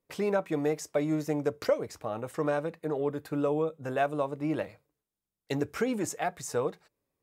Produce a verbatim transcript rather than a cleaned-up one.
Clean up your mix by using the Pro Expander from Avid in order to lower the level of a delay. In the previous episode,